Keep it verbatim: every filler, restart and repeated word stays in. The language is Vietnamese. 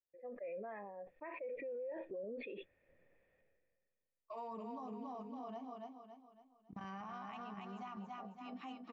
Trong cái mà Fast and Furious đúng không chị? Ồ đúng rồi đúng rồi đúng rồi đấy rồi đấy rồi đấy rồi đấy mà anh anh ấy ra một ra một phim hay